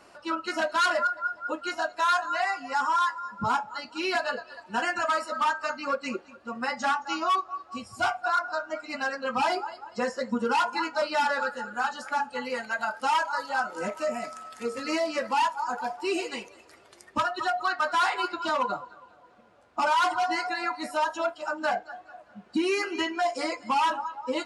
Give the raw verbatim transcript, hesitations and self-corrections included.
कि उनकी सरकार है, उनकी सरकार ने यहाँ बात नहीं की। अगर नरेंद्र भाई से बात करनी होती तो मैं जानती हूँ कि सब काम करने के लिए नरेंद्र भाई जैसे गुजरात के लिए तैयार है वैसे राजस्थान के लिए लगातार तैयार रहते हैं, इसलिए ये बात अटकती ही नहीं। परंतु जब कोई बताए नहीं तो क्या होगा। और आज मैं देख रही हूँ कि सांचौर के अंदर तीन दिन में एक बार एक